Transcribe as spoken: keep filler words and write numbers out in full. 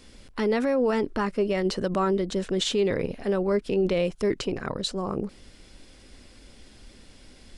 I never went back again to the bondage of machinery and a working day thirteen hours long.